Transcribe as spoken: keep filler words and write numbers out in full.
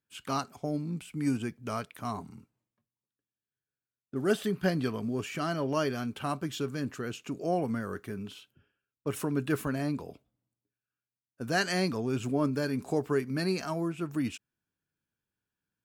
scott holmes music dot com. The Resting Pendulum will shine a light on topics of interest to all Americans, but from a different angle. That angle is one that incorporates many hours of research